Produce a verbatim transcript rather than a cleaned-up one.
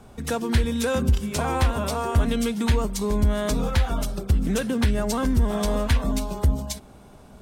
A couple million lucky, ah. Money make the work go round. You know do me, I want more.